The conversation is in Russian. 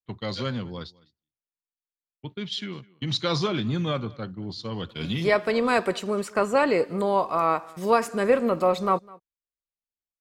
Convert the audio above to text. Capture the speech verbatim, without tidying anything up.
указания власти. Вот и все. Им сказали, не надо так голосовать. Они... Я понимаю, почему им сказали, но а, власть, наверное, должна